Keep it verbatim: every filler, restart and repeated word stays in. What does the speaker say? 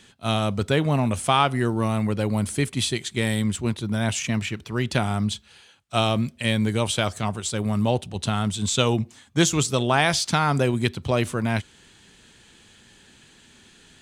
Uh, but they went on a five-year run where they won fifty-six games, went to the national championship three times, um, and the Gulf South Conference they won multiple times. And so this was the last time they would get to play for a national.